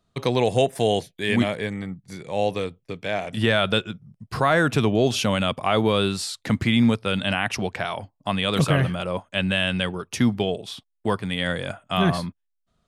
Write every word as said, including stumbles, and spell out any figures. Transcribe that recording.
look a little hopeful in we, uh, in all the the bad. Yeah, the, prior to the wolves showing up, I was competing with an, an actual cow on the other okay. side of the meadow, and then there were two bulls working the area. Um, nice.